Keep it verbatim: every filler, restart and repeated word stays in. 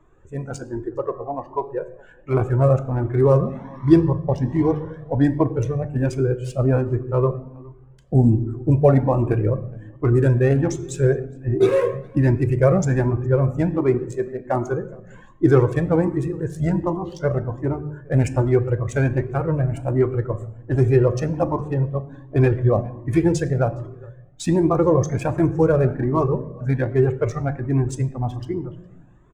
ciento setenta y cuatro cromonoscopias relacionadas con el cribado, bien por positivos o bien por personas que ya se les había detectado un, un pólipo anterior. Pues miren, de ellos se eh, identificaron, se diagnosticaron ciento veintisiete cánceres y de los ciento veintisiete, ciento dos se recogieron en estadio precoz, se detectaron en estadio precoz, es decir, el ochenta por ciento en el cribado. Y fíjense qué dato. Sin embargo, los que se hacen fuera del cribado, es decir, aquellas personas que tienen síntomas o signos